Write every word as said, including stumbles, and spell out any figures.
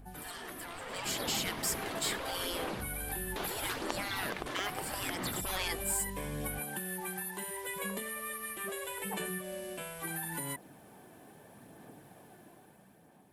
the, the relationships between, you know, yeah, McAfee and its clients.